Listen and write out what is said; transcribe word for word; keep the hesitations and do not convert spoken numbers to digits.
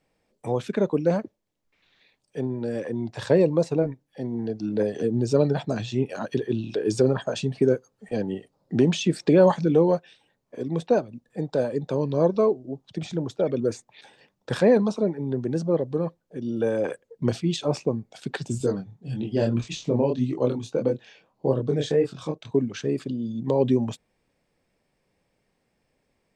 هو الفكرة كلّها إن إن تخيّل مثلًا إن ال إن الزمن اللي إحنا عايشين ع ال ال الزمن اللي إحنا عايشين فيه ده يعني بيمشي في اتجاه واحد اللي هو المستقبل، أنت أنت هو النهارده وبتمشي للمستقبل بس. تخيّل مثلًا إن بالنسبة لربنا ال ما فيش أصلًا فكرة الزمن، يعني يعني ما فيش لا ماضي ولا مستقبل، هو ربنا شايف الخط كلّه، شايف الماضي والمس